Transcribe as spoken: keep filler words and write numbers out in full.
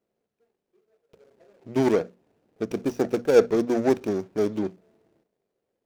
дура. Эта песня такая, пойду водки найду.